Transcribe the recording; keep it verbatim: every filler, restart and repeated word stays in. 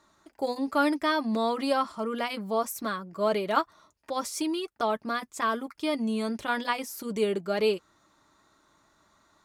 कोङ्कणका मौर्यहरूलाई वशमा गरेर पश्चिमी तटमा चालुक्य नियन्त्रणलाई सुदृढ गरे।